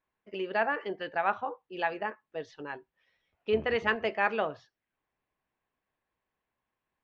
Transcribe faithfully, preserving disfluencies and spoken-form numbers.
equilibrada entre el trabajo y la vida personal. Qué interesante, Carlos.